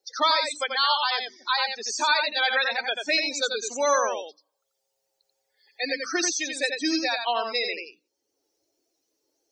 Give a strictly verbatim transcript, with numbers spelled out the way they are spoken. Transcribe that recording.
Christ, but now I have, I have decided that I'd rather have the things of this world. And the Christians that do that are many.